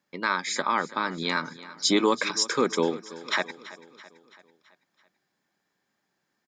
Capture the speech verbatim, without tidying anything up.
那是阿尔巴尼亚吉罗卡斯特州。台